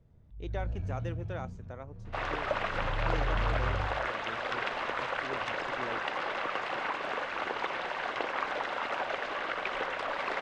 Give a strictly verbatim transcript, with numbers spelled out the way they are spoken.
এটা আরকি যাদের ভেতরে আছে তারা হচ্ছে কিন্তু আসলে এটা থেকে বের হতে পারেন যে হচ্ছে সবথেকে ভার্সিটি লাইফ